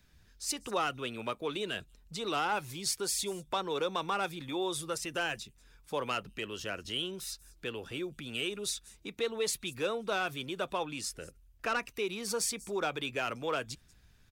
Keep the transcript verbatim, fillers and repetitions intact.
Situado em uma colina, de lá avista-se um panorama maravilhoso da cidade, formado pelos jardins, pelo rio Pinheiros e pelo espigão da Avenida Paulista. Caracteriza-se por abrigar moradias